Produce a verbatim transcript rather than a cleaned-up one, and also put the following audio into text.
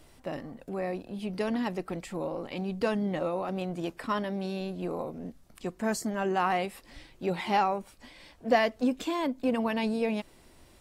where you don't have the control and you don't know, I mean, the economy, your, your personal life, your health, that you can't, you know, when I hear